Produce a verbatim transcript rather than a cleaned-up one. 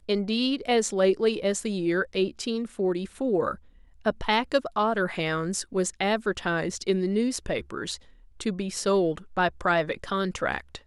Indeed, as lately as the year eighteen forty-four, a pack of otter hounds was advertised in the newspapers to be sold by private contract.